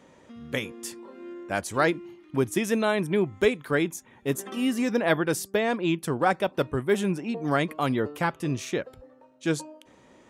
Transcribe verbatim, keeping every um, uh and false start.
Bait. That's right. With Season nine's new bait crates, it's easier than ever to spam eat to rack up the provisions eaten rank on your captain's ship. Just